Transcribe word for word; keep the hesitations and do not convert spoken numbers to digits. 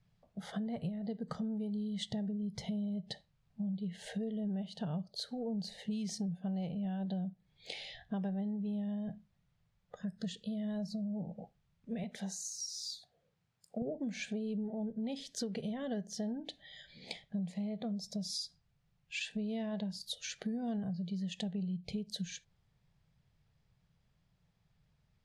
von der Erde bekommen wir die Stabilität und die Fülle möchte auch zu uns fließen von der Erde. Aber wenn wir praktisch eher so etwas oben schweben und nicht so geerdet sind, dann fällt uns das schwer, das zu spüren, also diese Stabilität zu spüren.